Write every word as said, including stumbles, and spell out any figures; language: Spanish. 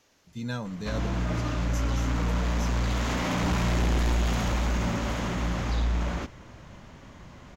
Tina ondea de